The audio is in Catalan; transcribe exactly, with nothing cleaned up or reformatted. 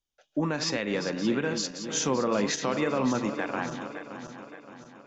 Una sèrie de llibres sobre la història del Mediterrani.